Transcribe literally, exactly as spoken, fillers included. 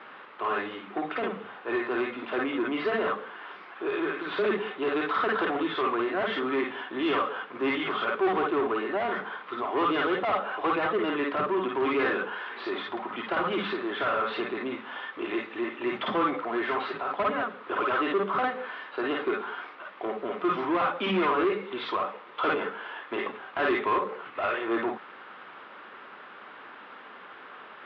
dans la vie. Aucun. Elle est avec une famille de misère. Euh, vous savez, il y a de très très bons livres sur le Moyen-Âge. Si vous voulez lire des livres sur la pauvreté au Moyen-Âge, vous n'en reviendrez pas. Regardez même les tableaux de Bruegel. C'est beaucoup plus tardif, c'est déjà un siècle et demi. Mais les, les, les trognes qu'ont les gens, c'est incroyable. Mais regardez de près. C'est-à-dire que on, on peut vouloir ignorer l'histoire. Très bien. Mais à l'époque, bah, il y avait beaucoup.